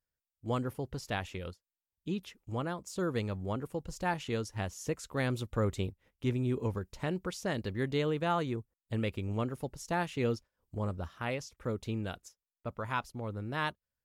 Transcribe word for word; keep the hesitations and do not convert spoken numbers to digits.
Wonderful Pistachios. Each one ounce serving of Wonderful Pistachios has six grams of protein, giving you over ten percent of your daily value and making Wonderful Pistachios one of the highest protein nuts. But perhaps more than that,